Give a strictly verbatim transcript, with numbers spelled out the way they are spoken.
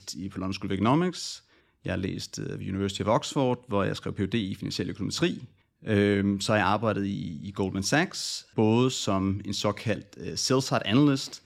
i på London School of Economics. Jeg har læst ved University of Oxford, hvor jeg skrev P H D i finansiel økonometri. Så har jeg arbejdet i, i Goldman Sachs, både som en såkaldt uh, sell-side analyst,